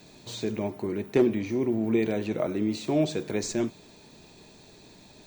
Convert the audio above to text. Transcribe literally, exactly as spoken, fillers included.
C'est donc le thème du jour. Vous voulez réagir à l'émission, c'est très simple.